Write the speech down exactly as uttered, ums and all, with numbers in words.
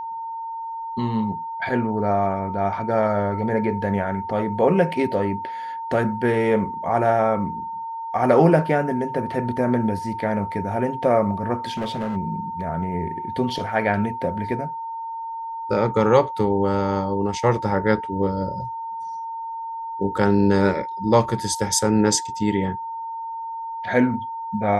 امم حلو ده. ده حاجة جميلة جدا يعني. طيب بقول لك ايه، طيب طيب إيه، على على قولك يعني اللي انت بتحب تعمل مزيكا يعني وكده، هل انت مجربتش مثلا يعني تنشر حاجة على النت قبل كده؟ ده جربت و... ونشرت حاجات و... وكان لاقت استحسان ناس كتير يعني. حلو ده.